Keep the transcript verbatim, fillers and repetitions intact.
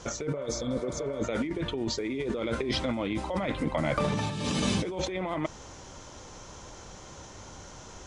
به آستان قدس رضوی به توسعه عدالت اجتماعی کمک می‌کند. به گفته محمد